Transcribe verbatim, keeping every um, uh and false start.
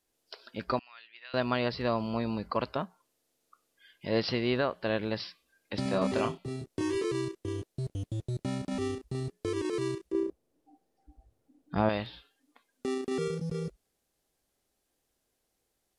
Y como el video de Mario ha sido muy muy corto, he decidido traerles este otro. A ver.